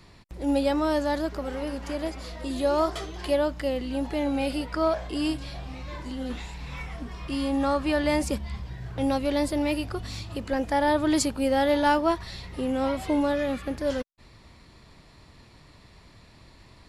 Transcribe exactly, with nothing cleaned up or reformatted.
Me llamo Eduardo Covarrubias Gutiérrez y yo quiero que limpien México y, y, y no violencia, y no violencia en México, y plantar árboles y cuidar el agua y no fumar enfrente de los